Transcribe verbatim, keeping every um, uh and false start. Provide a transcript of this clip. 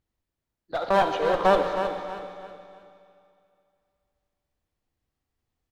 لا طبعا مش هي خالص.